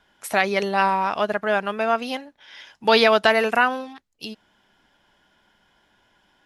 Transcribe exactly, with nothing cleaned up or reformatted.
extra y en la otra prueba no me va bien, voy a botar el round y